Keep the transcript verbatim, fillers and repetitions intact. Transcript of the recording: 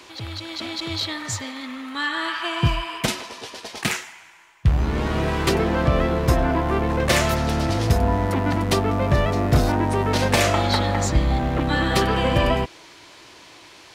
Visions in my head.